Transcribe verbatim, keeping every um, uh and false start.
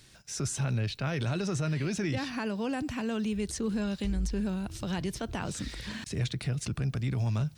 Susanne Steidl. Hallo Susanne, grüße dich. Ja, hallo Roland, hallo liebe Zuhörerinnen und Zuhörer von Radio zweitausend. Das erste Kerzel brennt bei dir daheim?